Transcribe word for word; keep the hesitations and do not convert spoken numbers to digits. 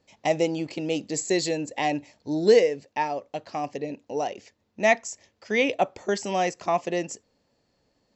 And then you can make decisions and live out a confident life. Next, create a personalized confidence